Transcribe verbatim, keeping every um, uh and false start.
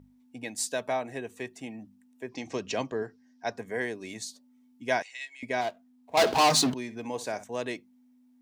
He can step out and hit a fifteen, fifteen-foot jumper at the very least. You got him. You got quite possibly the most athletic